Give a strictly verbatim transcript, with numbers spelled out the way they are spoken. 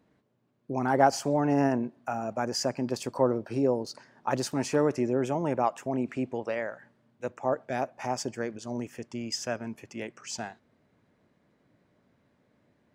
When I got sworn in uh, by the Second District Court of Appeals, I just want to share with you, there was only about twenty people there. The part passage rate was only fifty-seven, fifty-eight percent.